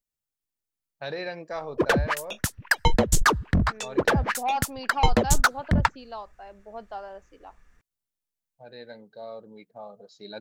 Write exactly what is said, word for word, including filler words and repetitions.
हरे रंग का होता है और और क्या? बहुत मीठा होता है, बहुत रसीला होता है, बहुत ज्यादा रसीला। हरे रंग का और मीठा और रसीला।